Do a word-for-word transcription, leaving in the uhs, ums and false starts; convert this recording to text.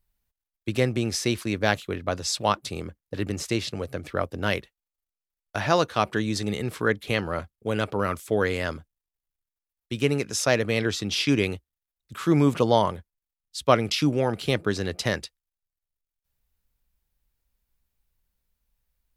began being safely evacuated by the SWAT team that had been stationed with them throughout the night. A helicopter using an infrared camera went up around four a.m. Beginning at the site of Anderson's shooting, the crew moved along, spotting two warm campers in a tent.